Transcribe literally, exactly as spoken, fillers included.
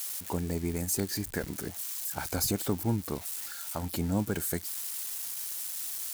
con la evidencia existente, hasta cierto punto, aunque no perfecta.